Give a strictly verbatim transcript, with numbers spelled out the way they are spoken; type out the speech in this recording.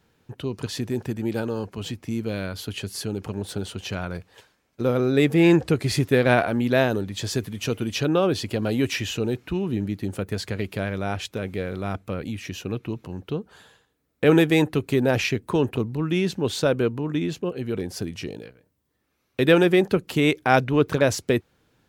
Tu presidente di Milano Positiva, Associazione Promozione Sociale. Allora, l'evento che si terrà a Milano il diciassette, diciotto, diciannove si chiama Io ci sono e tu, vi invito infatti a scaricare l'hashtag, l'app Io ci sono tu, appunto. È un evento che nasce contro il bullismo, cyberbullismo e violenza di genere. Ed è un evento che ha due o tre aspetti